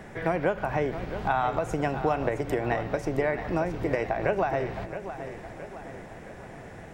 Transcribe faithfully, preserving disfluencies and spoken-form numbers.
Nói rất là hay. À, bác sĩ Nhân của anh về cái chuyện này, bác sĩ Derek nói cái đề tài rất là hay.